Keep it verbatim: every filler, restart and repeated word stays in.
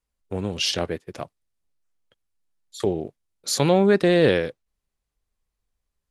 ものを調べてた。そう。その上で、